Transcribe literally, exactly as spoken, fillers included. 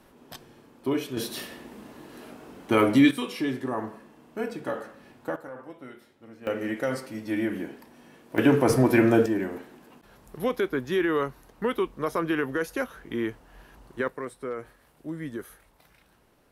Точность. Так, девятьсот шесть грамм. Знаете, как, как работают, друзья, американские деревья. Пойдем посмотрим на дерево. Вот это дерево. Мы тут, на самом деле, в гостях, и я просто, увидев